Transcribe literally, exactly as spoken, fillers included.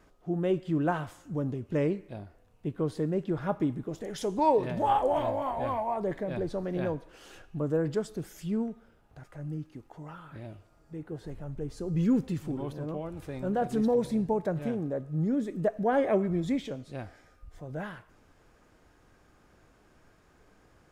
who make you laugh when they play, yeah. because they make you happy because they're so good. Yeah, wow, wow, yeah, wow, yeah. wow, wow, they can yeah, play so many yeah. notes. But there are just a few that can make you cry yeah. because they can play so beautiful. The most you know? important thing. And that's the most play. important yeah. thing, that music, that why are we musicians? Yeah. For that.